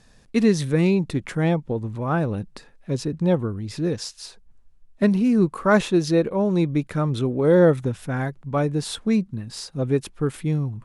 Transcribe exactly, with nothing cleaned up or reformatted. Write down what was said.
It is vain to trample the violent, as it never resists, and he who crushes it only becomes aware of the fact by the sweetness of its perfume.